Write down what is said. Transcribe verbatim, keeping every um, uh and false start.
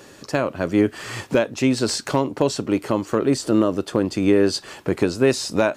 out, have you, that Jesus can't possibly come for at least another twenty years because this, that,